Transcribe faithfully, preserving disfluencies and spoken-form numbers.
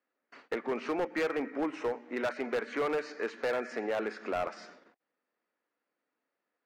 El consumo pierde impulso y las inversiones esperan señales claras.